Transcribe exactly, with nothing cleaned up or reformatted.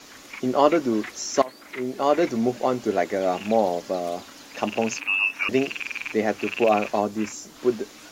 in order to solve, in order to move on to like a more of a kampung, I think they have to put on all this, put the,